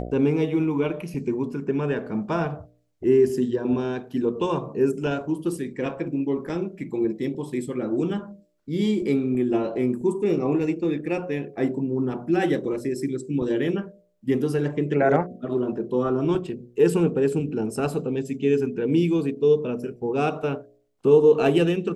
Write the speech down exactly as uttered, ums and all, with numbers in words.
También hay un lugar que si te gusta el tema de acampar, eh, se llama Quilotoa. Es la, justo es el cráter de un volcán que con el tiempo se hizo laguna y en la, en, justo en, a un ladito del cráter hay como una playa, por así decirlo, es como de arena y entonces la gente puede Claro. acampar durante toda la noche. Eso me parece un planzazo también si quieres entre amigos y todo para hacer fogata, todo. Ahí adentro